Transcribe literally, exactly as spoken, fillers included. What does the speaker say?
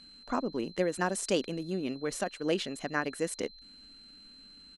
Probably there is not a state in the Union where such relations have not existed.